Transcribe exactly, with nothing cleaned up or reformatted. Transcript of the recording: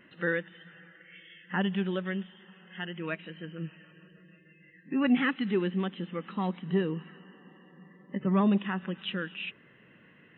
spirits, how to do deliverance, how to do exorcism. We wouldn't have to do as much as we're called to do at the Roman Catholic Church.